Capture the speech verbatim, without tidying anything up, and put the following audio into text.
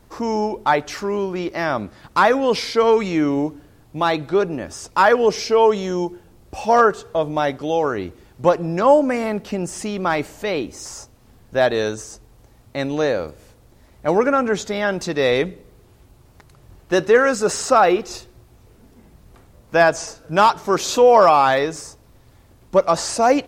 who I truly am. I will show you my goodness. I will show you part of my glory. But no man can see my face, that is, and live. And we're going to understand today that there is a sight that's not for sore eyes, but a sight